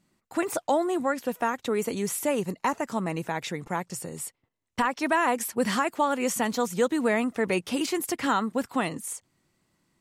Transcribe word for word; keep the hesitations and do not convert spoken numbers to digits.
Quince only works with factories that use safe and ethical manufacturing practices. Pack your bags with high-quality essentials you'll be wearing for vacations to come with Quince.